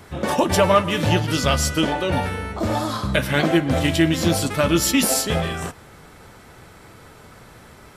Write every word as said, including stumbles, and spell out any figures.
Kocaman bir yıldız astırdım. Allah. Efendim, gecemizin starı sizsiniz.